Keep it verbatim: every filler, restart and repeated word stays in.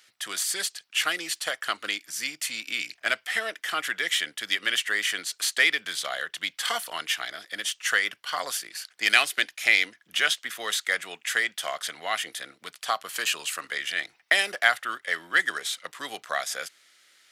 to assist Chinese tech company Z T E, an apparent contradiction to the administration's stated desire to be tough on China in its trade policies. The announcement came just before scheduled trade talks in Washington with top officials from Beijing, and after a rigorous approval process